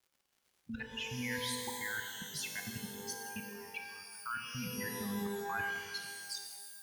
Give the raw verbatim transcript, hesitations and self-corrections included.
The Engineer Square is surrounding this data range are currently undergoing required